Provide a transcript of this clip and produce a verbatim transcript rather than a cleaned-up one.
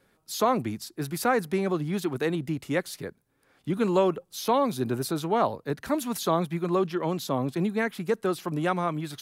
Songbeats is, besides being able to use it with any D T X kit, you can load songs into this as well. It comes with songs, but you can load your own songs, and you can actually get those from the Yamaha Music